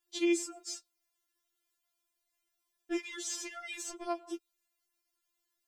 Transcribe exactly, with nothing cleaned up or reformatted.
Jesus. Are you serious about this?